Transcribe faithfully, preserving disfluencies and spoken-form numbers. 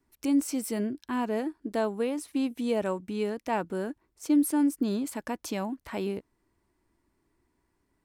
टिन season आरो the ways we वेयरआव बियो दाबो सिम्पसन्सनि साखाथियाव थायो।